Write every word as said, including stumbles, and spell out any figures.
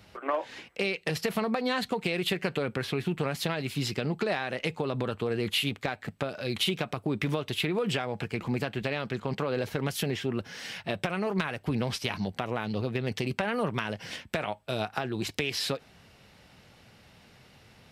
No. E eh, Stefano Bagnasco, che è ricercatore presso l'Istituto Nazionale di Fisica Nucleare e collaboratore del C I C A P, il C I C A P a cui più volte ci rivolgiamo perché è il Comitato Italiano per il Controllo delle Affermazioni sul eh, Paranormale. Qui non stiamo parlando ovviamente di paranormale, però eh, a lui spesso